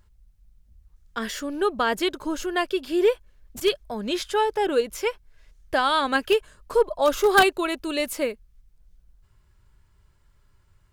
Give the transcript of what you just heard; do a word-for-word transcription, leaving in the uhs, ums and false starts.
আসন্ন বাজেট ঘোষণাকে ঘিরে যে অনিশ্চয়তা রয়েছে তা আমাকে খুব অসহায় করে তুলেছে।